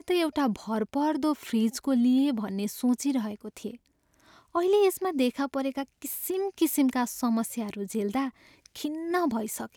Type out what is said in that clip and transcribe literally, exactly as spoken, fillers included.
त एउटा भरपर्दो फ्रिजको लिएँ भन्ने सोचिरहेको थिएँ। अहिले यसमा देखा परेका किसिम किसिमका समस्याहरू झेल्दा खिन्न भइसकेँ।